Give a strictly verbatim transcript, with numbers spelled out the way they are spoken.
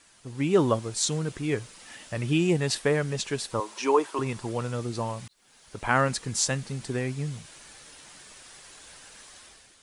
The real lover soon appeared, and he and his fair mistress fell joyfully into one another's arms, the parents consenting to their union.